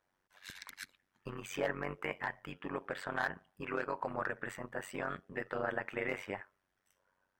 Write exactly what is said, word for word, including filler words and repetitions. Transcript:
Inicialmente a título personal y luego como representación de toda la clerecía.